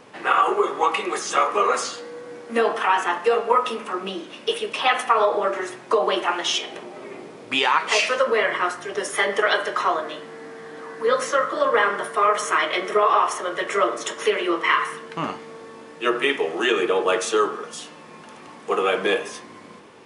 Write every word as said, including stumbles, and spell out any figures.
Now we're working with Cerberus? No, Praza, you're working for me. If you can't follow orders, go wait on the ship. Biatch. Head for the warehouse through the center of the colony. We'll circle around the far side and draw off some of the drones to clear you a path. Hmm. Your people really don't like Cerberus. What did I miss?